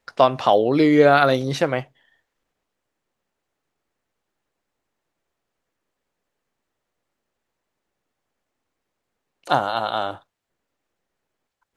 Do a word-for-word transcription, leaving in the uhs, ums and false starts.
ตอนเผาเรืออะไรอย่างนี้ใช่ไหมอ่าอ่าอ่า